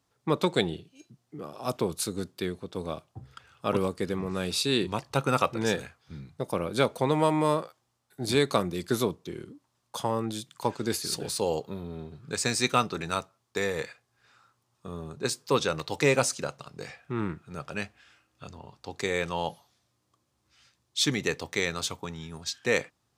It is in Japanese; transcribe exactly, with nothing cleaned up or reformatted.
まあ、特に後を継ぐっていうことがあるわけでもないし、全くなかったですね。ね、うん、だからじゃあこのまま自衛官で行くぞっていう感覚ですよね。そうそう、うん、で潜水艦長になって、うん、で当時あの時計が好きだったんで、うん、なんかねあの時計の趣味で時計の職人をして、